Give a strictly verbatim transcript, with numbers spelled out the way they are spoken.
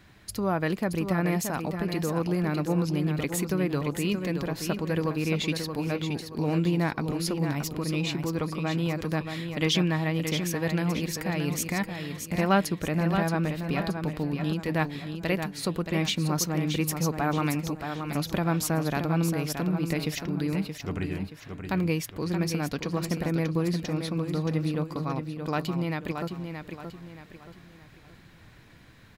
a Veľká Británia sa opäť dohodli na novom znení brexitovej dohody. Tentoraz sa podarilo vyriešiť z pohľadu Londýna a Bruselu najspornejší bod rokovaní, a teda režim na hraniciach Severného Írska a Írska. Reláciu prenahrávame v piatok popoludní, teda pred sobotnejším hlasovaním britského parlamentu. Rozprávam sa s Radovanom Geistom. Vítajte v štúdiu. Dobrý deň. Pán Geist, pozrieme sa na to, čo vlastne premiér Boris Johnson v dohode vyrokoval. Platí v nej napríklad